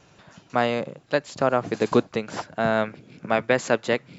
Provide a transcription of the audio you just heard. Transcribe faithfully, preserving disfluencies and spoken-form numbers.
My let's start off with the good things. Um, my best subject